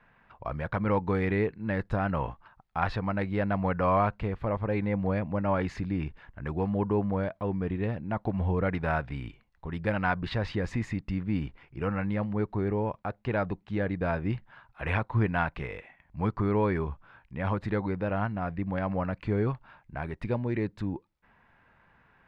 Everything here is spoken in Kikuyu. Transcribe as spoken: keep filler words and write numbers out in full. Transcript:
wa mĩaka mĩrongo ĩrĩ na ĩtano acemanagia na mwendwa wake barabara-inĩ ĩmwe mwena wa Eastleigh, na nĩguo mũndũ ũmwe aumerire na kũmũhũra rithathi. Kũringana na mbica cia C C T V ironania mwĩkũĩrwo akĩrathũkia rithathi arĩ hakuhĩ nake. Mwĩkũĩrwo ũyũ nĩ ahotire gwĩthara na thimũ ya mwanake ũyũ na agĩtiga mũirĩtu